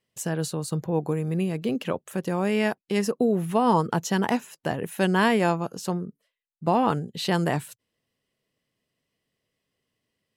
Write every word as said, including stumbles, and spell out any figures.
så är det så som pågår i min egen kropp. För att jag är, jag är så ovan att känna efter. För när jag som barn kände efter